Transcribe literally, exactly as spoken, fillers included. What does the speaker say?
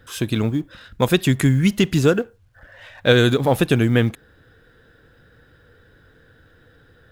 pour ceux qui l'ont vu. Mais en fait, il n'y a eu que huit épisodes. Euh, en fait, il y en a eu même